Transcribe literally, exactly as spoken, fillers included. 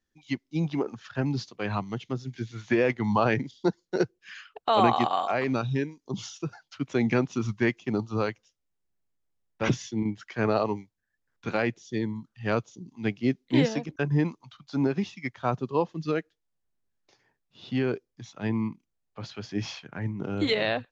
irgendje- irgendjemanden Fremdes dabei haben. Manchmal sind wir sehr gemein. Und dann geht Oh. einer hin und tut sein ganzes Deck hin und sagt, das sind, keine Ahnung, dreizehn Herzen. Und der geht, nächste Ja. geht dann hin und tut so eine richtige Karte drauf und sagt, hier ist ein, was weiß ich, ein, äh, Ja.